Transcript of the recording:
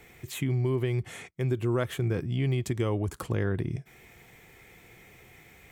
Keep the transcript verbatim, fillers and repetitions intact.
It's you moving in the direction that you need to go with clarity.